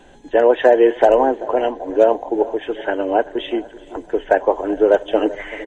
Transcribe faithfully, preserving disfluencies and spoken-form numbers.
جناب شهریاری سلام عرض می‌کنم، امیدوارم خوب و خوش و سلامت باشید. همینطور سرکار خانم درخشان